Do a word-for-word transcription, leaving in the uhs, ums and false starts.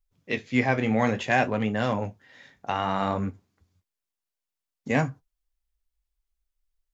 if you have any more in the chat, let me know. Um, yeah.